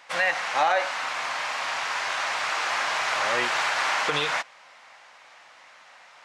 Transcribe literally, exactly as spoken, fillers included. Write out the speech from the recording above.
ね、はい。はい。本当に。